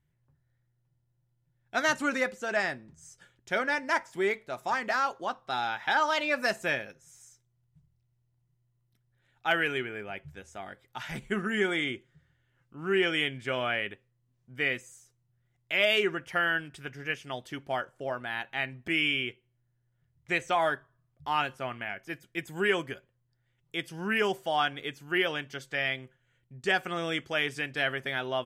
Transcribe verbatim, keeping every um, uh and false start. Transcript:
And that's where the episode ends. Tune in next week to find out what the hell any of this is. I really, really liked this arc. I really, really enjoyed this. A, return to the traditional two-part format, and B, this arc on its own merits. It's it's real good. It's real fun. It's real interesting. Definitely plays into everything I love